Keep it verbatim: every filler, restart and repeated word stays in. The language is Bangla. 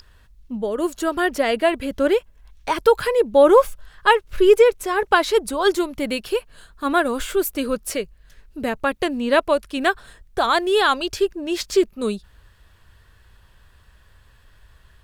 বরফ জমার জায়গার ভেতরে এতখানি বরফ আর ফ্রিজের চারপাশে জল জমতে দেখে আমার অস্বস্তি হচ্ছে। ব্যাপারটা নিরাপদ কিনা তা নিয়ে আমি ঠিক নিশ্চিত নই।